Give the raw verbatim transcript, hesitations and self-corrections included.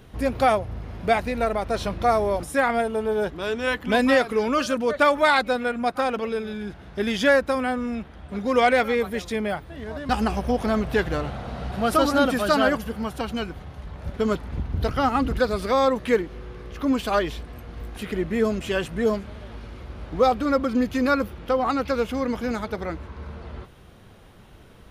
ستين قهوه باعثين ل أربعطاش قهوه ساعه ما ناكلوا ما ناكلوا ونشربوا. تو بعد المطالب اللي جايه تو نقولوا عليها في, في اجتماع. نحن حقوقنا متاكله. خمسطاش ألف سنه يقصد خمسطاش ألف فهمت. تلقاه عنده ثلاثه صغار وكري، شكون مش عايش؟ مش يكري بيهم مش يعيش بيهم. وبعدونا ب مئتين ألف تو عندنا ثلاثة شهور ما خذينا حتى فرنك.